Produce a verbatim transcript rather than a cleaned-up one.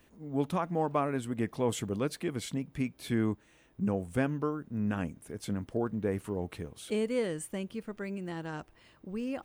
We'll talk more about it as we get closer, but let's give a sneak peek to November ninth. It's an important day for Oak Hills. It is. Thank you for bringing that up. We